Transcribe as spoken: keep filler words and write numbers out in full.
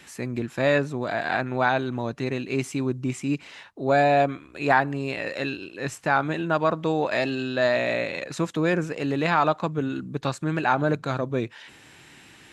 سنجل فاز وانواع المواتير الاي سي والدي سي. ويعني ال- استعملنا برضو السوفت ويرز اللي ليها علاقة بال- بتصميم الاعمال الكهربية.